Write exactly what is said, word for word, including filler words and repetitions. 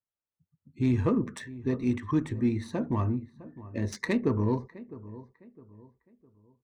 He hoped that it would be someone as capable